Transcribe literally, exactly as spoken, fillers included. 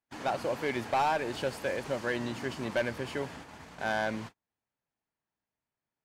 that sort of food is bad. It's just that it's not very nutritionally beneficial. Um,